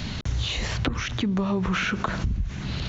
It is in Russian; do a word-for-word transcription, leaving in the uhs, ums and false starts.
частушки бабушек.